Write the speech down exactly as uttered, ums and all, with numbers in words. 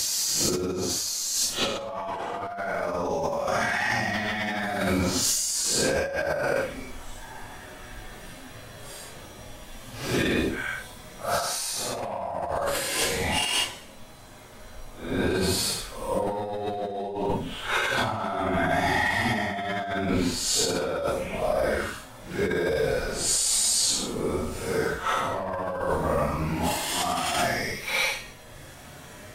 style handset. Sorry, this old kind of handset like this with the carbon mic.